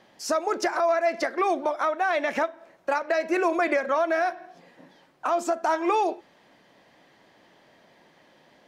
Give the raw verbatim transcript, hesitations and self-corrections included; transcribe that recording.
สมมุติจะเอาอะไรจากลูกบอกเอาได้นะครับตราบใดที่ลูกไม่เดือดร้อนนะเอาสตางค์ลูก